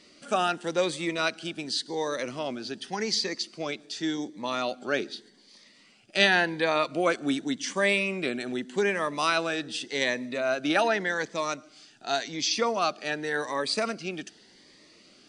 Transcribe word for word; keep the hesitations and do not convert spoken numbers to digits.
For those of you not keeping score at home, is a twenty-six point two mile race. And uh, boy, we, we trained and, and we put in our mileage. And uh, the L A Marathon, uh, you show up and there are seventeen to twenty